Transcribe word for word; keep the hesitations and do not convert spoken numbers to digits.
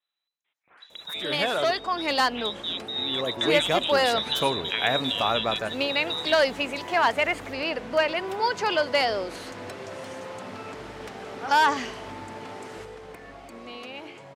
Me estoy congelando. Like, si es que puedo. Totally. I haven't thought about that. Miren lo difícil que va a ser escribir. Duelen mucho los dedos. Ah.